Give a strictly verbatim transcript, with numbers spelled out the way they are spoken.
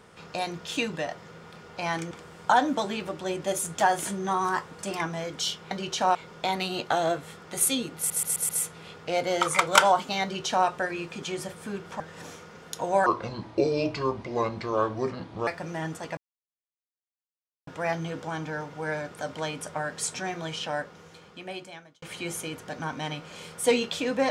and cube it. And unbelievably, this does not damage handy chop any of the seeds. It is a little handy chopper. You could use a food pro or an older blender. I wouldn't recommend like a brand new blender where the blades are extremely sharp. You may damage a few seeds, but not many. So you cube it.